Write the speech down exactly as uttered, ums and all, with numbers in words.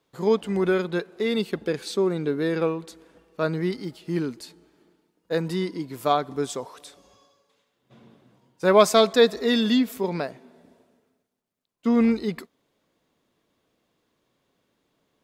grootmoeder de enige persoon in de wereld van wie ik hield en die ik vaak bezocht. Zij was altijd heel lief voor mij. Toen ik